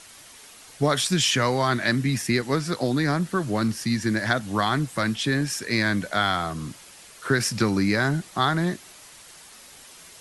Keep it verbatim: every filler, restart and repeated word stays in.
watched the show on N B C. It was only on for one season. It had Ron Funches and um, Chris D'Elia on it.